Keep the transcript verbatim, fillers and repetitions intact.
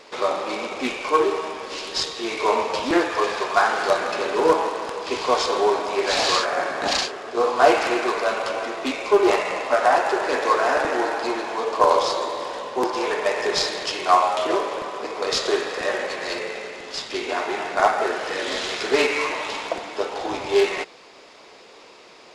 bambini piccoli, spiego anch'io e poi domando anche a loro che cosa vuol dire adorare. E ormai credo che anche i più piccoli hanno imparato che adorare vuol dire due cose. Vuol dire mettersi in ginocchio, e questo è il termine, spiegava il Papa, il termine greco, da cui viene